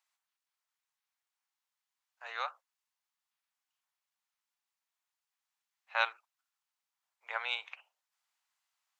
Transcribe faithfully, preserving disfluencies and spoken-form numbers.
أيوه. حلو. جميل.